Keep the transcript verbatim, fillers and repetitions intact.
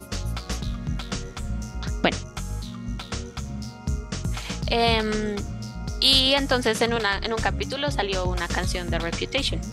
Bueno, eh, y entonces en, una, en un capítulo salió una canción de Reputation.